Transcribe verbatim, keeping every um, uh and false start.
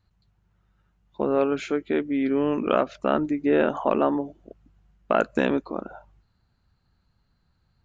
خدا رو شکر که بیرون رفتم دیگه حالمو بد نمیکنه.